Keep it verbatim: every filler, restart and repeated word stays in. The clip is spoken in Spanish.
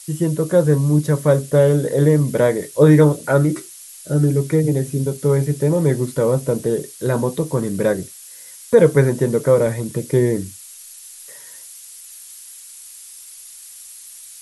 sí siento que hace mucha falta el, el embrague. O digamos, a mí, a mí lo que viene siendo todo ese tema me gusta bastante la moto con embrague. Pero pues entiendo que habrá gente que,